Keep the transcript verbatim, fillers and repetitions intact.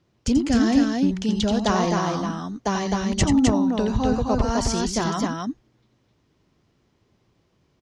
點解唔見咗大欖？大欖涌路對開嗰個巴士站？